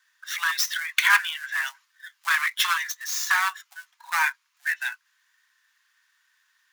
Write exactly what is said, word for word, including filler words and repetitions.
flows through Canyonville, where it joins the South Umpqua River.